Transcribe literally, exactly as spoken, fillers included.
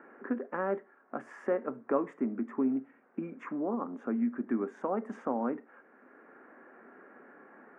could add a set of ghosting between each one. So you could do a side to side,